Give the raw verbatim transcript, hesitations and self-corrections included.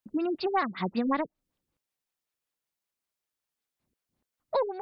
一日が始まる。おも